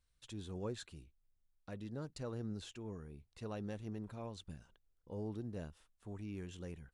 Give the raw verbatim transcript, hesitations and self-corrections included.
to Zawoyski. I did not tell him the story till I met him in Carlsbad, old and deaf, forty years later.